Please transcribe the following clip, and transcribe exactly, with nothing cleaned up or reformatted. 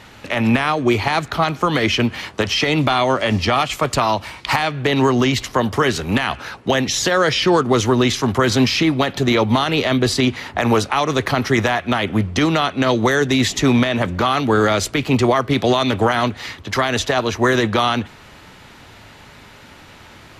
And now we have confirmation that Shane Bauer and Josh Fattal have been released from prison. Now, when Sarah Shourd was released from prison, she went to the Omani embassy and was out of the country that night. We do not know where these two men have gone. We're uh, speaking to our people on the ground to try and establish where they've gone.